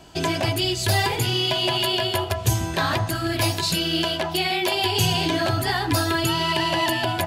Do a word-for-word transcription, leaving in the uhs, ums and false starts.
Jagadishwari कातु रक्षिक्यणे लोकमाये